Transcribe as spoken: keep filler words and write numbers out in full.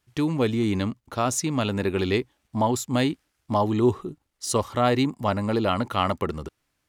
ഏറ്റവും വലിയ ഇനം ഖാസി മലനിരകളിലെ മൗസ്മൈ, മവ്ലൂഹ്, സൊഹ്രാരിം വനങ്ങളിലാണ് കാണപ്പെടുന്നത്.